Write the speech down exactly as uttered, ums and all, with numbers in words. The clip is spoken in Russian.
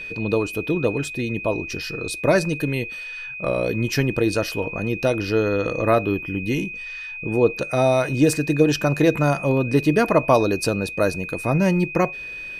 этому удовольствию, ты удовольствия и не получишь. С праздниками э, ничего не произошло. Они также радуют людей. Вот. А если ты говоришь конкретно, для тебя пропала ли ценность праздников, она не пропала.